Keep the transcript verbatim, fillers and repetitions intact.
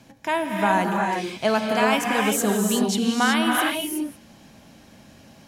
Carvalho. Ela traz para você um ouvinte mais